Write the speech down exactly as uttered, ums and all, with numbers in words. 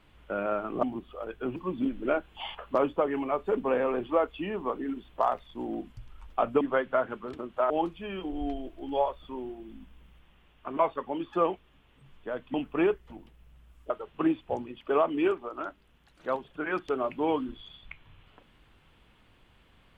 é, inclusive, né? Nós estaremos na Assembleia Legislativa, ali no espaço Adão, que vai estar representado, onde o, o nosso, a nossa comissão, que é aqui um preto, principalmente pela mesa, né? Que é os três senadores